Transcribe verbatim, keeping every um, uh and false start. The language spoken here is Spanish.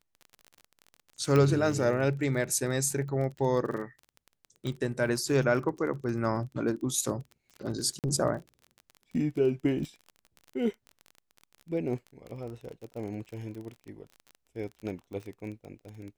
Solo se lanzaron al primer semestre como por intentar estudiar algo, pero pues no, no les gustó. Entonces, quién sabe. Sí, tal vez. Eh, Bueno, igual ojalá se vaya también mucha gente porque igual feo tener clase con tanta gente.